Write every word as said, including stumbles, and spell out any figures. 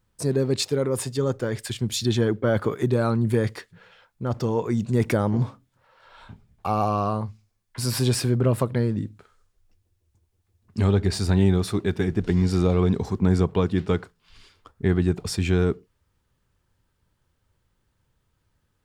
jde ve dvaceti čtyřech letech, což mi přijde, že je úplně jako ideální věk na to jít někam. A myslím si, že si vybral fakt nejlíp. Jo, tak jestli za něj jsou i ty, i ty peníze zároveň ochotný zaplatit, tak je vidět asi, že